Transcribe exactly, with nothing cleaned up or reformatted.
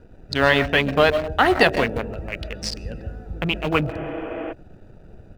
or anything, but I definitely wouldn't let my kids see it. I mean, I would